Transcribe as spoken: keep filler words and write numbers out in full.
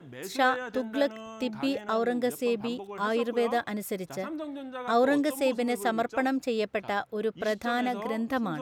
ഷാ തുഗ്ലക് തിബ്ബി ഔറംഗസേബി ആയുർവേദ അനുസരിച്ച് ഔറംഗസേബിന് സമർപ്പണം ചെയ്യപ്പെട്ട ഒരു പ്രധാന ഗ്രന്ഥമാണ്.